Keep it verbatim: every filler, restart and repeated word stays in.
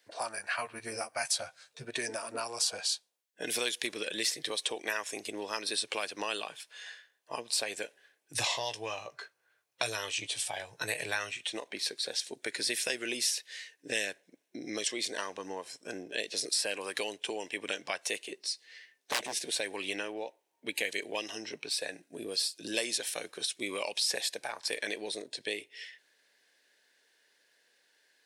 planning. How do we do that better? Do we doing that analysis? And for those people that are listening to us talk now thinking, well, how does this apply to my life? I would say that the hard work allows you to fail and it allows you to not be successful, because if they release their most recent album or and it doesn't sell, or they go on tour and people don't buy tickets, they can still say, well, you know what? We gave it one hundred percent. We were laser focused. We were obsessed about it and it wasn't to be.